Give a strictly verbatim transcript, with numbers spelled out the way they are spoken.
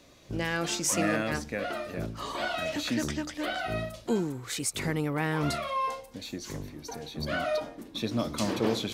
Now she's seen now them now. Get, yeah. look, she's, look, look, look. Ooh, she's turning around. She's confused here. She's not. She's not comfortable. So she's